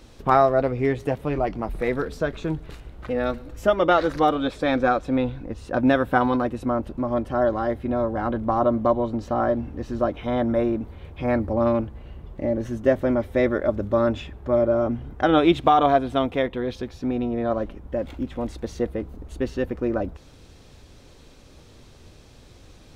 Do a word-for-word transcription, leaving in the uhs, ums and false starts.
Pile right over here is definitely like my favorite section. You know, something about this bottle just stands out to me. It's I've never found one like this my, my whole entire life. You know, a rounded bottom, bubbles inside. This is like handmade, hand blown, and this is definitely my favorite of the bunch. But um, I don't know, each bottle has its own characteristics, meaning, you know, like that each one's specific, specifically like